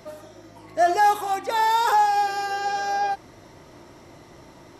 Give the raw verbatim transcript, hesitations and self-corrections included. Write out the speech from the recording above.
ele khoja